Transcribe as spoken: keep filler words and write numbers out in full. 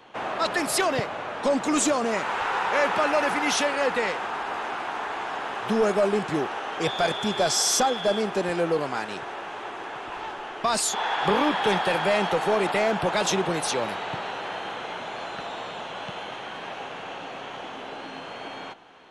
Attenzione, conclusione e il pallone finisce in rete. Due gol in più e partita saldamente nelle loro mani. Passo, brutto intervento, fuori tempo, calcio di punizione.